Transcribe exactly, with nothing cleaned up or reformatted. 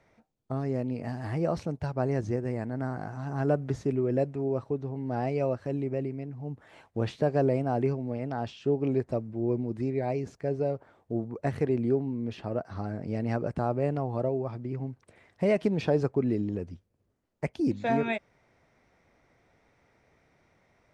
اه يعني هي اصلا تعب عليها زيادة. يعني انا هلبس الولاد واخدهم معايا واخلي بالي منهم واشتغل عين عليهم وعين على الشغل، طب ومديري عايز كذا، وباخر اليوم مش هر... ه... يعني هبقى تعبانة وهروح بيهم. هي اكيد مش عايزة كل الليلة دي، اكيد دي. فاهمة.